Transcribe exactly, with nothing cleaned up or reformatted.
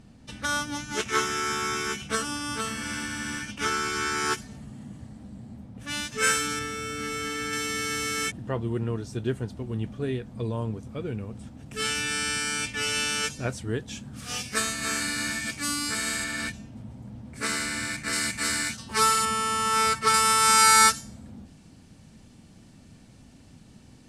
You probably wouldn't notice the difference, but when you play it along with other notes, that's rich.